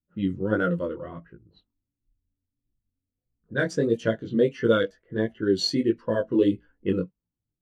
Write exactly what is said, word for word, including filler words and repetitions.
you've run out of other options. The next thing to check is make sure that the connector is seated properly in the